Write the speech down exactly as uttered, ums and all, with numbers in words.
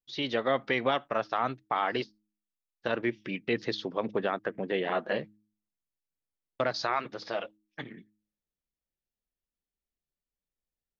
उसी जगह पे एक बार प्रशांत पहाड़ी सर भी पीटे थे शुभम को, जहां तक मुझे याद है। प्रशांत सर।